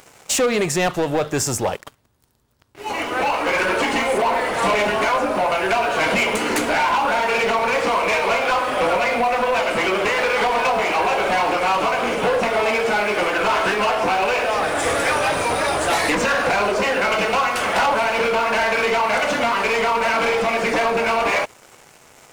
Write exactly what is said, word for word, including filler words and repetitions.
show you an example of what this is like.